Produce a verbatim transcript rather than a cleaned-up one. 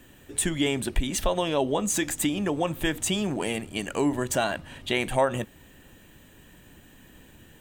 two games apiece following a one sixteen to one fifteen win in overtime. James Harden hit